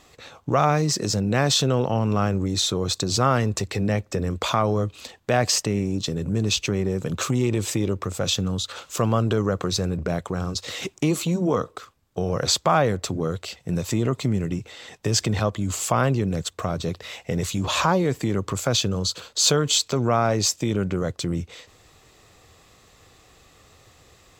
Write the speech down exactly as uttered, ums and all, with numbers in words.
Rise is a national online resource designed to connect and empower backstage and administrative and creative theater professionals from underrepresented backgrounds. If you work or aspire to work in the theater community, this can help you find your next project. And if you hire theater professionals, search the Rise Theater Directory